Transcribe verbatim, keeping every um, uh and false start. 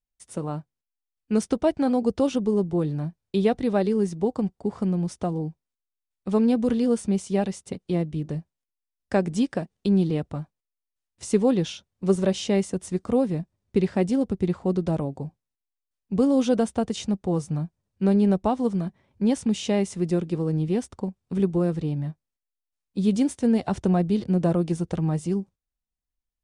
Сцела. Наступать на ногу тоже было больно, и я привалилась боком к кухонному столу. Во мне бурлила смесь ярости и обиды. Как дико и нелепо. Всего лишь, возвращаясь от свекрови, переходила по переходу дорогу. Было уже достаточно поздно, но Нина Павловна, не смущаясь, выдергивала невестку в любое время. Единственный автомобиль на дороге затормозил.